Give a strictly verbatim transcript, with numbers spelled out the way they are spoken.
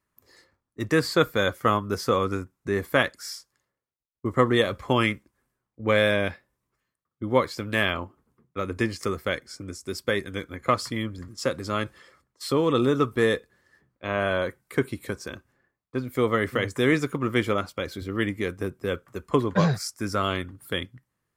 it does suffer from the sort of the, the effects. We're probably at a point where we watch them now, like the digital effects and the, the space and the, the costumes and the set design, it's all a little bit uh, cookie cutter. Doesn't feel very fresh. Mm. There is a couple of visual aspects which are really good. The the, the puzzle box design thing